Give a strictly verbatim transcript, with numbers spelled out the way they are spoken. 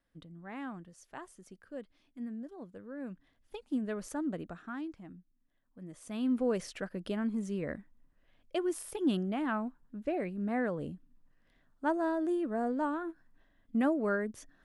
and round as fast as he could in the middle of the room, thinking there was somebody behind him, when the same voice struck again on his ear. It was singing now, very merrily. La la li ra la. No words,